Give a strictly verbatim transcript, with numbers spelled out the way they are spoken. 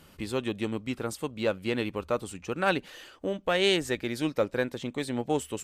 Episodio di omobi transfobia viene riportato sui giornali, un paese che risulta al trentacinquesimo posto